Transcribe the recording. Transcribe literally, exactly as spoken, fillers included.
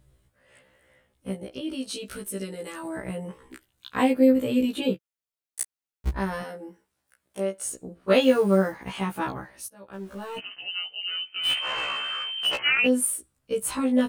And the A D G puts it in an hour, and I agree with the A D G. Um, it's way over a half hour, so I'm glad. It's, it's hard enough